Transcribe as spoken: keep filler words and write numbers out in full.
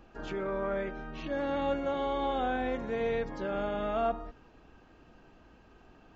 Joy shall I lift up